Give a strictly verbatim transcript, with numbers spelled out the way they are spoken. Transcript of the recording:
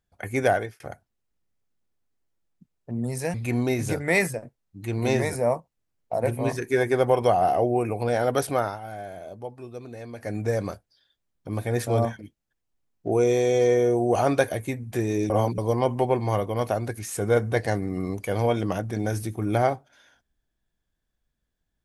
اكيد عارفها. الميزة. الجميزه. الجميزة. الجميزه. الجميزة اه. عارفها اه. الجميزه كده كده برضو، ع- اول اغنيه انا بسمع آه، بابلو ده من ايام ما كان داما، لما كان اسمه اه. داما. و... وعندك اكيد مهرجانات، بابا المهرجانات، عندك السادات ده كان كان هو اللي معدي الناس دي كلها.